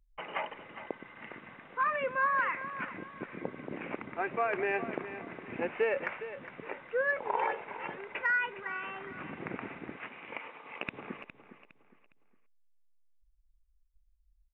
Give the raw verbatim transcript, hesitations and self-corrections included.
Hurry, Mark! High five, man. That's it. That's it. Good news. Sideways.